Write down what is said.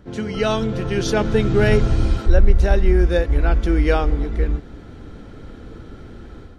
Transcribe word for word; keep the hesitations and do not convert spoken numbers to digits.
Too young to do something great? Let me tell you that you're not too young. You can